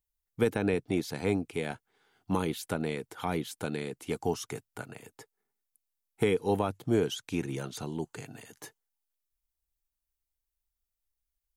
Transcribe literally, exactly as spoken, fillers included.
vetäneet niissä henkeä, maistaneet, haistaneet ja koskettaneet. He ovat myös kirjansa lukeneet.